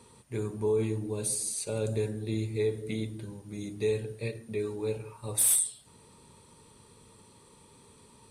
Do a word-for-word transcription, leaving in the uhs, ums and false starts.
The boy was suddenly happy to be there at the warehouse.